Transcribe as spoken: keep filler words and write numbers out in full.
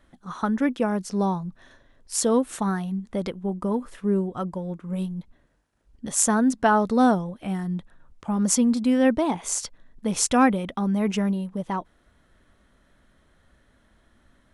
a hundred yards long, so fine that it will go through a gold ring. The sons bowed low, and, promising to do their best, they started on their journey without